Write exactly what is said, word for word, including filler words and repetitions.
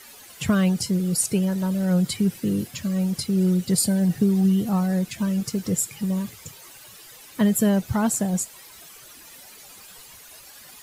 trying to stand on our own two feet, trying to discern who we are, trying to disconnect. And it's a process.